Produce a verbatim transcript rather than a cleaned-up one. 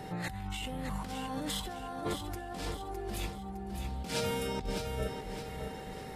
雪花手的冬天。